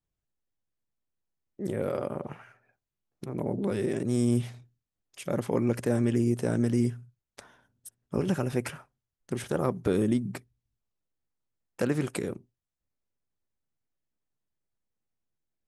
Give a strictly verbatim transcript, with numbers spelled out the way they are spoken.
يا انا والله يعني مش عارف اقول لك تعمل ايه تعمل ايه. اقول لك على فكرة، انت مش بتلعب ليج؟ انت ليفل كام؟